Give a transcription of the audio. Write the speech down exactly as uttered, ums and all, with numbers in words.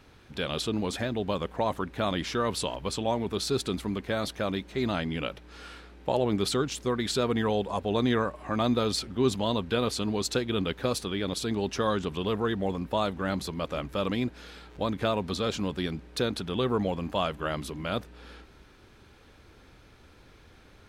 Dennison was handled by the Crawford County Sheriff's Office along with assistance from the Cass County Canine Unit. Following the search, thirty-seven-year-old Apolinar Hernandez Guzman of Dennison was taken into custody on a single charge of delivery more than five grams of methamphetamine, one count of possession with the intent to deliver more than five grams of meth.